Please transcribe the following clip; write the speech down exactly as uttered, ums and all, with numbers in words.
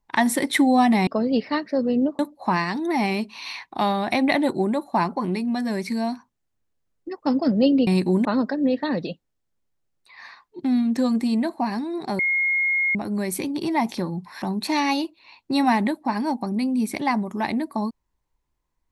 ăn sữa chua này, Có gì khác so với nước nước khoáng này. Ờ, em đã được uống nước khoáng Quảng Ninh bao giờ chưa? nước khoáng Quảng Ninh thì Này, uống khoáng ở các nơi khác hả chị? ừm, thường thì nước khoáng ở mọi người sẽ nghĩ là kiểu đóng chai ấy. Nhưng mà nước khoáng ở Quảng Ninh thì sẽ là một loại nước có